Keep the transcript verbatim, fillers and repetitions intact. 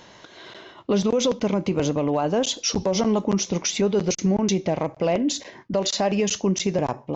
Les dues alternatives avaluades suposen la construcció de desmunts i terraplens d'alçàries considerables.